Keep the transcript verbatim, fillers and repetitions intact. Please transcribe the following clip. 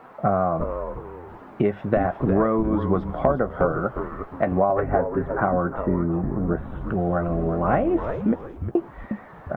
um, if that rose was part of her, and Wally has this power to restore life, maybe?